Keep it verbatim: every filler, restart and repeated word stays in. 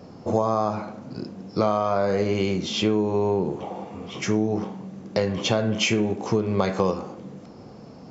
Hua Lai Siu Chiu and Chan Chew Koon Michael